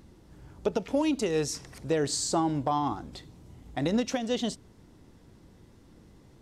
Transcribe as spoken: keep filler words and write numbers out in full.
But the point is, there's some bond. And in the transition